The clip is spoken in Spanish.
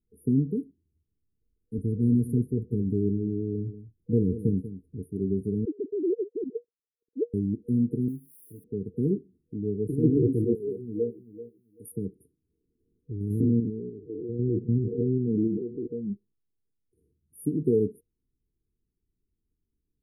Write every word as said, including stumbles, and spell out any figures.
cinco, entonces vamos al portal del, del ochenta, es decir, yo quiero ahí entran el portal y luego está el portal de exacto. Sí, pues